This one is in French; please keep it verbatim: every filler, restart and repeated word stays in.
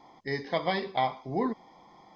et travaille à Wolverhampton.